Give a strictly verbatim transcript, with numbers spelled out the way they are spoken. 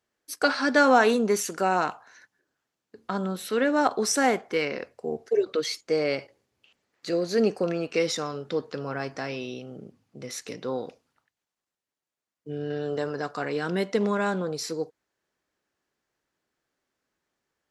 つか肌はいいんですが、あの、それは抑えて、こうプロとして上手にコミュニケーション取ってもらいたいんですけど。うーん、でもだから辞めてもらうのにすご